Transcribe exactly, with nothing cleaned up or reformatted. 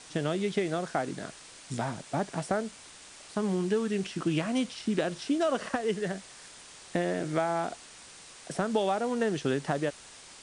چناییه که اینا رو خریدن و بعد اصلا اصلا مونده بودیم چی یعنی چی بر چی اینا رو خریدن و اصلا باورمون نمیشد. طبیعت